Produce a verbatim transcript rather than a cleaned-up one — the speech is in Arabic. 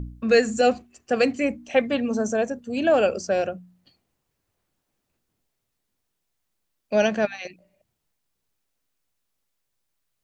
بالظبط. طب انت تحبي المسلسلات الطويلة ولا القصيرة؟ وانا كمان.